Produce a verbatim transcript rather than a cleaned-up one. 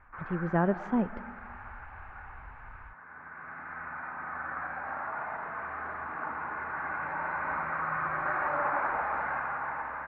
but he was out of sight.